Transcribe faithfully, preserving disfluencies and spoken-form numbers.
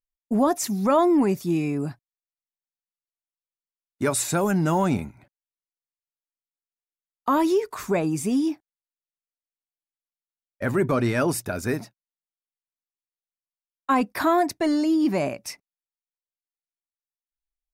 What's wrong with you? You're so annoying. Are you crazy? Everybody else does it. I can't believe it.